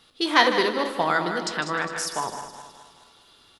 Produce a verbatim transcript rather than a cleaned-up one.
He had a bit of a farm in the tamarack swamp.